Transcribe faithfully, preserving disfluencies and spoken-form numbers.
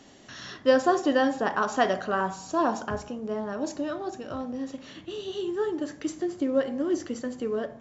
there were some students like outside the class, so I was asking them like what's going on what's going on then I say hey hey you know Kristen Stewart you know who is Kristen Stewart